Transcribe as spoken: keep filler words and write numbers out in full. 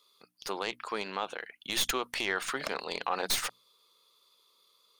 the late Queen Mother, used to appear frequently on its front.